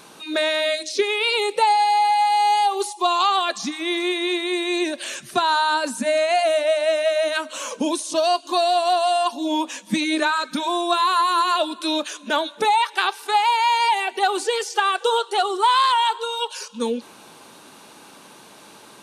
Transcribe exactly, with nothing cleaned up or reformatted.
Mente Deus pode fazer o socorro virá do alto. Não perca a fé, Deus está do teu lado. Não